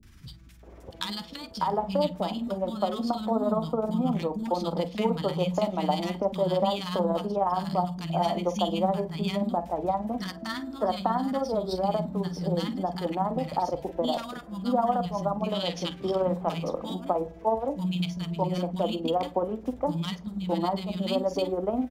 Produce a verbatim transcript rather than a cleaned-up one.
A la fecha, a la fecha en el país más poderoso, poderoso del mundo, con los recursos de FEMA, la agencia federal, todavía ambas uh, localidades siguen batallando, tratando de ayudar a sus eh, nacionales a recuperarse. Y ahora pongámoslo en el sentido de El Salvador, un país pobre, con inestabilidad política, con altos niveles de violencia.